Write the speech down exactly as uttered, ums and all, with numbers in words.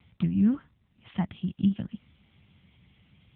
"Do you?" said he eagerly.